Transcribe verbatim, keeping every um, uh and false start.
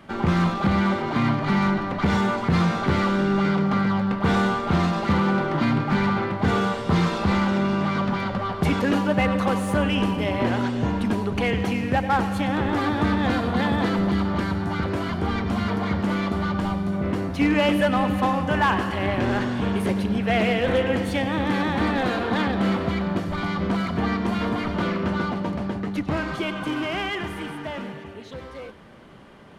Tu te dois d'être solidaire du monde auquel tu appartiens. Tu es un enfant de la terre et cet univers est le tien. Tu peux piétiner le système et jeter